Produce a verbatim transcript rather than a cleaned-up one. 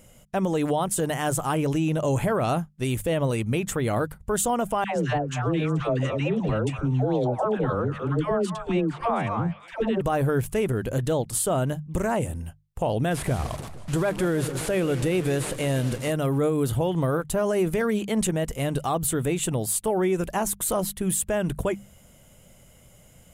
Emily Watson as Eileen O'Hara, the family matriarch, personifies that journey from enabler to moral arbiter in regards to a crime committed by her favored adult son, Brian. Paul Mescal. Directors Sayla Davis and Anna Rose Holmer tell a very intimate and observational story that asks us to spend quite